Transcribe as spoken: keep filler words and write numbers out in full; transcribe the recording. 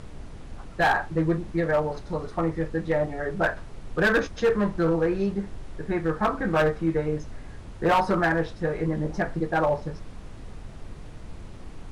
that they wouldn't be available until the twenty-fifth of January, but whatever shipment delayed the Paper Pumpkin by a few days, they also managed to, in an attempt to get that all to